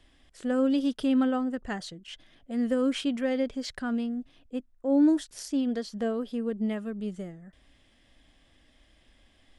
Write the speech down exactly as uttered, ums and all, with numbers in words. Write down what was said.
Slowly he came along the passage, and though she dreaded his coming, it almost seemed as though he would never be there.